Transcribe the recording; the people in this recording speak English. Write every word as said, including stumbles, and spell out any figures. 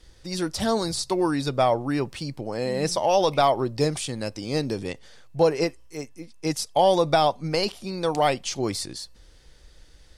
these are telling stories about real people, and it's all about redemption at the end of it. But it, it it's all about making the right choices.